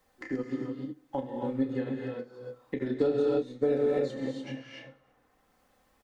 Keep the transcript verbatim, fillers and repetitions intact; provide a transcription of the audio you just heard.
Curie en est nommé directeur et le dote de nouvelles relations.